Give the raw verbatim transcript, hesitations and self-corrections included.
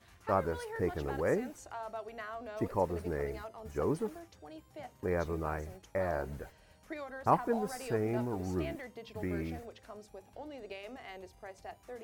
got us taken away. Since, uh, but we now know she called his name Joseph. Leah Adonai Ed. Pre-orders How can the same root be which comes with only the game and is priced at thirty